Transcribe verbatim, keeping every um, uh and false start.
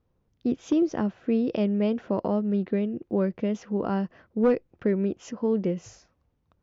Its schemes are free and meant for all migrant workers who are Work Permit holders